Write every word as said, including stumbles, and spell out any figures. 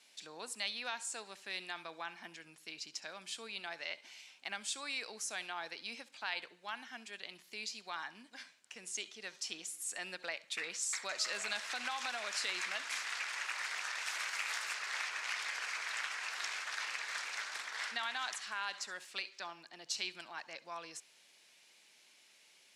laws. Now, you are silver fern number one hundred thirty-two. I'm sure you know that. And I'm sure you also know that you have played one hundred thirty-one consecutive tests in the black dress, which is a phenomenal achievement. Now, I know it's hard to reflect on an achievement like that while you're